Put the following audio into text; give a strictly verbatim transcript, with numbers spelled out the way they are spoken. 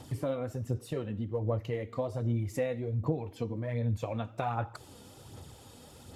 stata la sensazione, tipo qualche cosa di serio in corso, come, non so, un attacco?